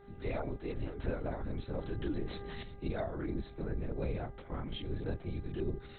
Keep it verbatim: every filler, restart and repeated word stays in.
Yeah, within him to allow himself to do this. He already was feeling that way. I promise you, there's nothing you can do.